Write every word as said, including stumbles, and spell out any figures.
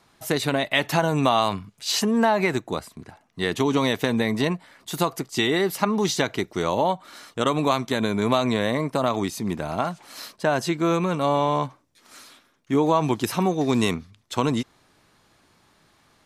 세션의 애타는 마음 신나게 듣고 왔습니다. 예, 조우종의 에프엠 대행진 추석 특집 삼 부 시작했고요. 여러분과 함께하는 음악여행 떠나고 있습니다. 자, 지금은 어 요거 한번 볼게요. 삼오구구 님. 저는 이